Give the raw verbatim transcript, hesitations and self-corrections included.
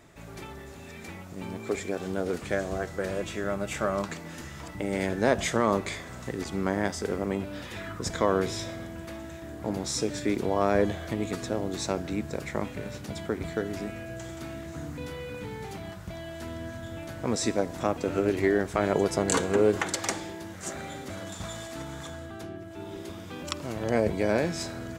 And of course you got another Cadillac badge here on the trunk. And that trunk is massive. I mean, this car is almost six feet wide, and you can tell just how deep that trunk is. That's pretty crazy. I'm gonna see if I can pop the hood here and find out what's under the hood. Alright guys,